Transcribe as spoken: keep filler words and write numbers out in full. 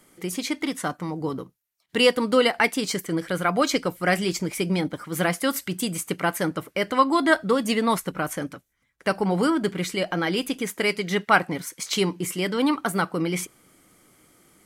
две тысячи тридцатому году. При этом доля отечественных разработчиков в различных сегментах возрастет с пятидесяти процентов этого года до девяноста процентов. К такому выводу пришли аналитики Strategy Partners, с чьим исследованием ознакомились